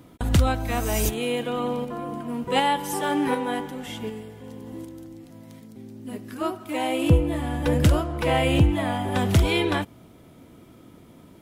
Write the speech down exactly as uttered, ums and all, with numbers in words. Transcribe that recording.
Toi, caballero, personne ne m'a touché. La cocaïne, la cocaïne, un crime.